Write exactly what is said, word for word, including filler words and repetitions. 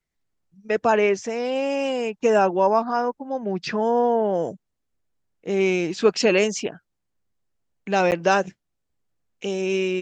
Me parece que Dago ha bajado como mucho eh, su excelencia, la verdad.